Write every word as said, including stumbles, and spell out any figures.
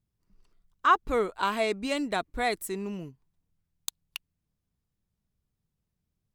Apple ahaebien da prɛte no mu.